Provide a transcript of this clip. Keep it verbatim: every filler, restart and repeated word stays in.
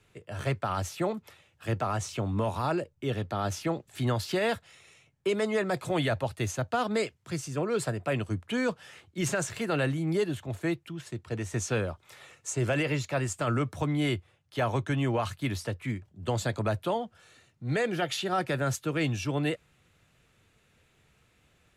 réparation, réparation morale et réparation financière. Emmanuel Macron y a apporté sa part, mais précisons-le, ça n'est pas une rupture. Il s'inscrit dans la lignée de ce qu'ont fait tous ses prédécesseurs. C'est Valéry Giscard d'Estaing, le premier, qui a reconnu aux harkis le statut d'ancien combattant. Même Jacques Chirac avait instauré une journée